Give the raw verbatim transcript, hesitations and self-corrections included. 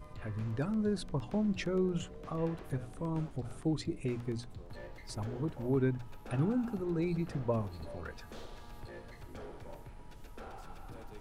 Having done this, Pahom chose out a farm of forty acres, some of it wooded, and went to the lady to bargain for it.